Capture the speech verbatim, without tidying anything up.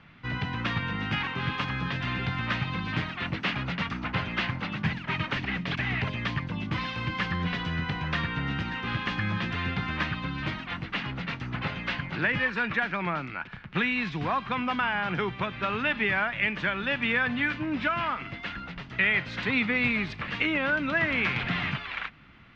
Ladies and gentlemen, please welcome the man who put the Libya into Olivia Newton-John. It's T V's Ian Lee.